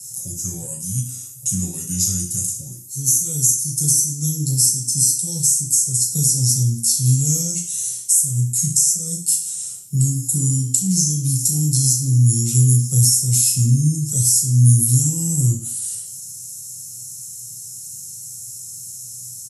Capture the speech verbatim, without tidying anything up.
procureur a dit qu'il aurait déjà été retrouvé. C'est ça, ce qui est assez dingue dans cette histoire, c'est que ça se passe dans un petit village, c'est un cul-de-sac, donc euh, tous les habitants disent non mais il n'y a jamais de passage chez nous, personne ne vient. Euh,